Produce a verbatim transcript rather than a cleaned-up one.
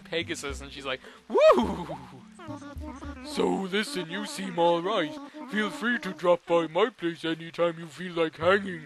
Pegasus, and she's like, woo! So listen, you seem alright. Feel free to drop by my place anytime you feel like hanging.